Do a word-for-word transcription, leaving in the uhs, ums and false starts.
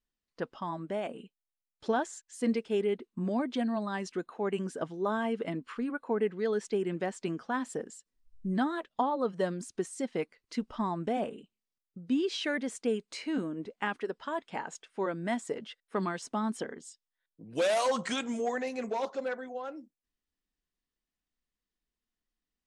to Palm Bay, plus syndicated more generalized recordings of live and pre-recorded real estate investing classes, not all of them specific to Palm Bay. Be sure to stay tuned after the podcast for a message from our sponsors. Well, good morning and welcome, everyone.